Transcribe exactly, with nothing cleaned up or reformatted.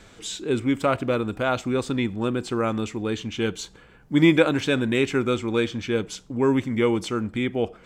As we've talked about in the past, we also need limits around those relationships. We need to understand the nature of those relationships, where we can go with certain people.